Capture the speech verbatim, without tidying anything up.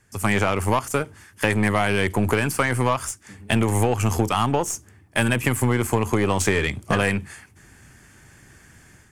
van je zouden verwachten. Geef meer waarde dan je concurrent van je verwacht. En doe vervolgens een goed aanbod. En dan heb je een formule voor een goede lancering. Ja. Alleen,